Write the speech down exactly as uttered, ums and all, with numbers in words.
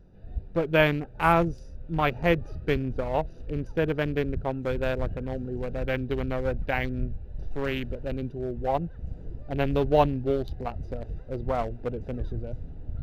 but then as my head spins off, instead of ending the combo there like I normally would, I then do another down three, but then into a one, and then the one wall splats her as well, but it finishes her.